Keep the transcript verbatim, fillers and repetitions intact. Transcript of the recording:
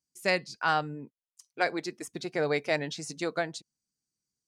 said, um, like we did this particular weekend, and she said, you're going to